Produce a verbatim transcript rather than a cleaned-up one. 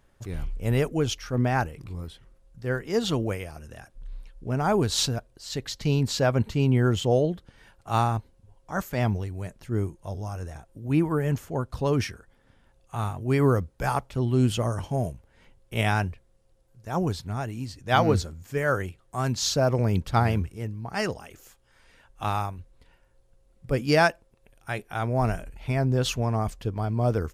Yeah. And it was traumatic. It was. There is a way out of that. When I was sixteen, seventeen years old, uh, our family went through a lot of that. We were in foreclosure. Uh, we were about to lose our home. And that was not easy. That mm. was a very unsettling time in my life. Um, but yet, I, I want to hand this one off to my mother